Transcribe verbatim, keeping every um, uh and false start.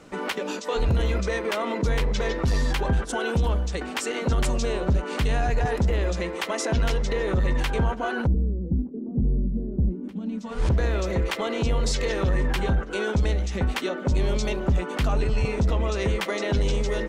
Yeah, fucking on you, baby, I'm a great baby. Hey, what, twenty-one, hey, sitting on two mil. Hey, yeah, I got a deal. Hey, might sign another deal. Hey, get my partner. Money for the bill. Hey, money on the scale. Hey, yeah, give me a minute. Hey, yeah, give me a minute. Hey, call it leave, come over here, bring that lean.